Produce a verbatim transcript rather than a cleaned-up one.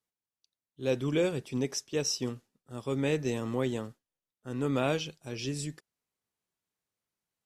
La douleur est une expiation, un remède et un moyen, un hommage à Jésus-Christ.